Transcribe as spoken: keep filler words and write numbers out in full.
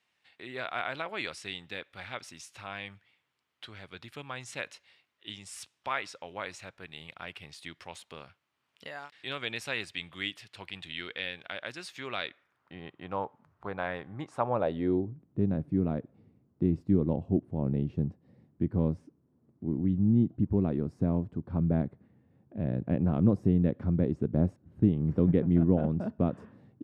Yeah, I, I like what you're saying that perhaps it's time to have a different mindset. In spite of what is happening, I can still prosper. Yeah. You know, Vanessa, it's been great talking to you, and I, I just feel like, you know, when I meet someone like you, then I feel like there's still a lot of hope for our nation, because we, we need people like yourself to come back. And, and now I'm not saying that comeback is the best thing, don't get me wrong, but